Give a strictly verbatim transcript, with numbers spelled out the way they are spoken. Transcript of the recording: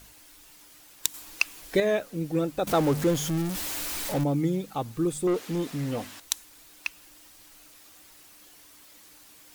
Kɛ ngulan tata mo fɛn su ɔma mi a bloso ni ɲɔ.